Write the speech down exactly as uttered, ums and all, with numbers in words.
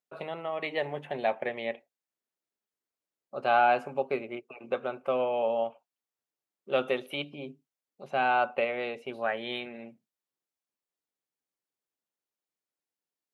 Si no, no brillan mucho en la Premiere. O sea, es un poco difícil. De pronto, los del City, o sea, Tevez, Higuaín.